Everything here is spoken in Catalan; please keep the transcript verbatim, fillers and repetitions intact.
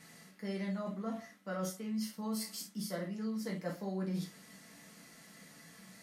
que era noble per als temps foscs i servils en què fou erigit.